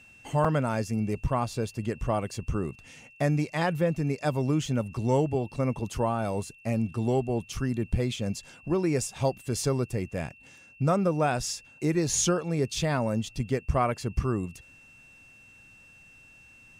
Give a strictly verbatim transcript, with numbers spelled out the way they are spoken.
harmonizing the process to get products approved. And the advent and the evolution of global clinical trials and global treated patients really has helped facilitate that. Nonetheless, it is certainly a challenge to get products approved.